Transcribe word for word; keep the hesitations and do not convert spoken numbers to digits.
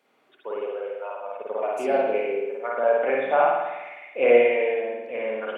pues una fotografía que en nota de prensa eh, eh, nos